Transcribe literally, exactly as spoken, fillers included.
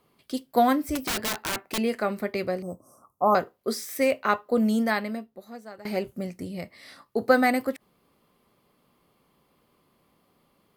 कि कौन-सी जगह आपके लिए कंफर्टेबल है और उससे आपको नींद आने में बहुत ज़्यादा हेल्प मिलती है। ऊपर मैंने कुछ